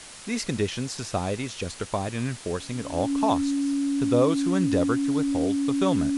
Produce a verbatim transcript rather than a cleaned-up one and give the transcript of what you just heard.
These conditions society is justified in enforcing at all costs to those who endeavor to withhold fulfillment.